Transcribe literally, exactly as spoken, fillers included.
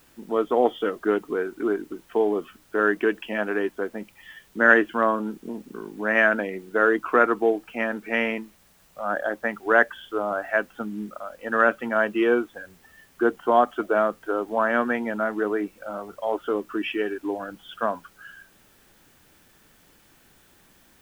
was also good, with, with, with full of very good candidates. I think Mary Throne ran a very credible campaign. Uh, I think Rex uh, had some uh, interesting ideas and good thoughts about uh, Wyoming, and I really uh, also appreciated Lawrence Strumpf.